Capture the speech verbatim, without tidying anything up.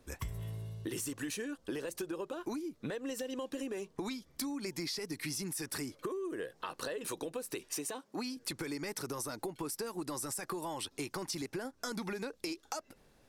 Les épluchures? Les restes de repas? Oui. Même les aliments périmés? Oui, tous les déchets de cuisine se trient. Cool. Après, il faut composter, c'est ça? Oui, tu peux les mettre dans un composteur ou dans un sac orange. Et quand il est plein, un double nœud et hop!